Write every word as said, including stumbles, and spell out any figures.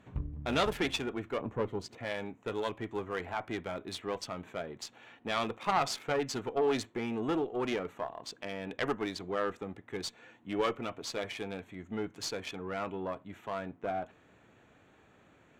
Another feature that we've got in Pro Tools ten that a lot of people are very happy about is real-time fades. Now in the past, fades have always been little audio files, and everybody's aware of them because you open up a session, and if you've moved the session around a lot, you find that